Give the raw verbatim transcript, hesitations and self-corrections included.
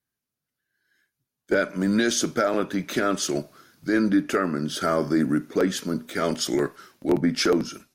That municipality council then determines how the replacement councillor will be chosen.